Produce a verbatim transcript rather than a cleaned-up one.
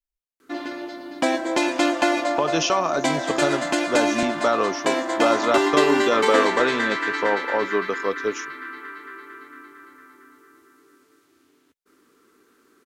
پادشاه از این سخن وزیر برآشفت و از رفتار او در برابر این اتفاق آزرده خاطر شد.